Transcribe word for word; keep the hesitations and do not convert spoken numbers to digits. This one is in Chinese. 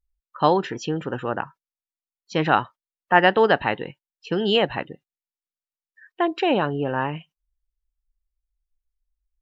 口齿清楚地说道：先生，大家都在排队，请你也排队。但这样一来，